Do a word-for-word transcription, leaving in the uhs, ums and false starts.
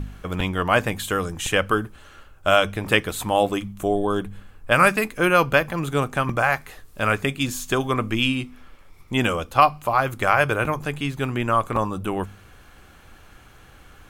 Evan Ingram. I think Sterling Shepard uh, can take a small leap forward. And I think Odell Beckham's going to come back. And I think he's still going to be, you know, a top five guy, but I don't think he's going to be knocking on the door.